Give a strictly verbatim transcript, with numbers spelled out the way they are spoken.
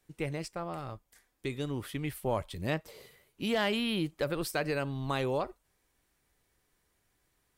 A internet estava pegando o filme forte, né? E aí a velocidade era maior.